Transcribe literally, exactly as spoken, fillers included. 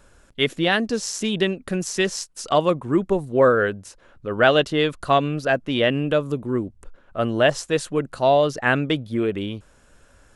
If the antecedent consists of a group of words, the relative comes at the end of the group, unless this would cause ambiguity.